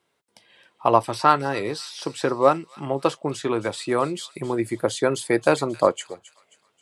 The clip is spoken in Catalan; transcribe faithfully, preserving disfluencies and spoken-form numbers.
A la façana est s'observen moltes consolidacions i modificacions fetes en totxo.